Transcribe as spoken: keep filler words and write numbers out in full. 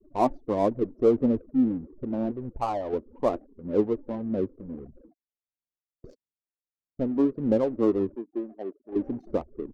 Ostrog had chosen a huge, commanding pile of crushed and overthrown masonry. Timbers and metal girders were being hastily constructed.